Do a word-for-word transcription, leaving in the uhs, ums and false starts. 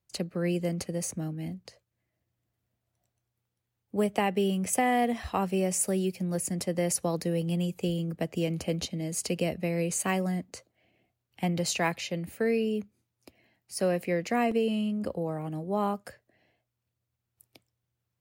to breathe into this moment. With that being said, obviously you can listen to this while doing anything, but the intention is to get very silent and distraction free. So if you're driving or on a walk,